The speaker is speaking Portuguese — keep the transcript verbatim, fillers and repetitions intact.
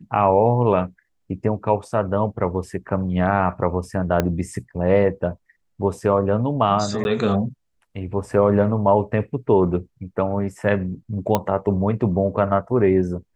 a orla e tem um calçadão para você caminhar, para você andar de bicicleta, você olhando o mar, Isso, né? legal. E você olhando o mar o tempo todo. Então, isso é um contato muito bom com a natureza.